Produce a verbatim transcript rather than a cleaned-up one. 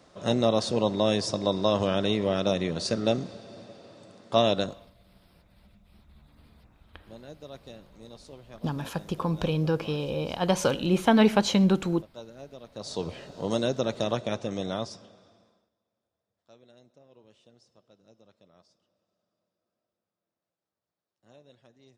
أن رسول الله صلى الله عليه وعلى آله وسلم قال No, ma infatti comprendo che adesso li stanno rifacendo tutti. هذا الحديث